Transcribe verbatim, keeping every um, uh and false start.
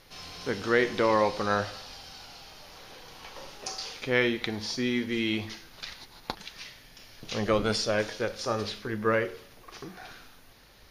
It's a great door opener. Okay, you can see the, let me go this side because that sun's pretty bright.